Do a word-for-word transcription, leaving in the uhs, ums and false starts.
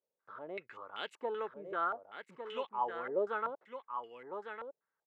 ताणे घराच केल्लो पिझ्झा कितलो आवडलो जाणा, कितलो आवडलो जाणा.